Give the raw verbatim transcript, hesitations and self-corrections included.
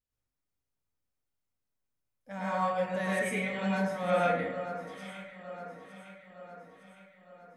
Ah, yo te decía lo más probable.